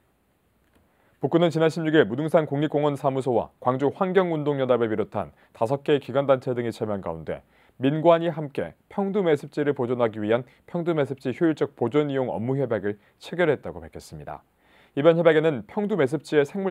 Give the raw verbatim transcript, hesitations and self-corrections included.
북구는 지난 십육 일 무등산 국립공원 사무소와 광주 환경운동연합을 비롯한 다섯 개의 기관단체 등이 참여한 가운데 민관이 함께 평두매습지를 보존하기 위한 평두매습지 효율적 보존이용 업무 협약을 체결했다고 밝혔습니다. 이번 협약에는 평두매습지의 생물